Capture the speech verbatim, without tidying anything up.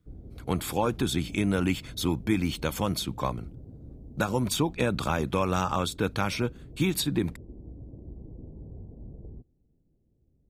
und freute sich innerlich, so billig davonzukommen. Darum zog er drei Dollar aus der Tasche, hielt sie dem